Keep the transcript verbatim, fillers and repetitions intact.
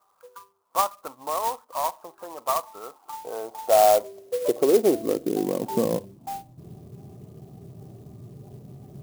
But the most awesome thing about this is that the collisions work really well, so